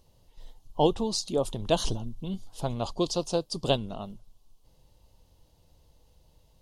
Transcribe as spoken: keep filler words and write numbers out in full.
Autos, die auf dem Dach landen, fangen nach kurzer Zeit zu brennen an.